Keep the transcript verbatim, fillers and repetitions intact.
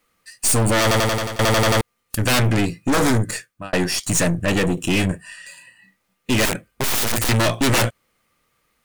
Szóval Wembley, jövünk május tizennegyedikén. Igen, ma